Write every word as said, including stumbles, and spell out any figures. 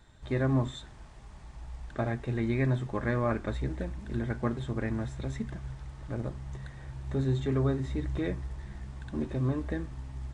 quieramos para que le lleguen a su correo al paciente y le recuerde sobre nuestra cita, ¿verdad? Entonces yo le voy a decir que únicamente